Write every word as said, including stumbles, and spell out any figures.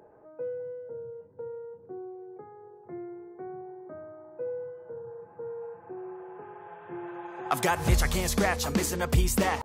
I've got an itch I can't scratch, I'm missing a piece that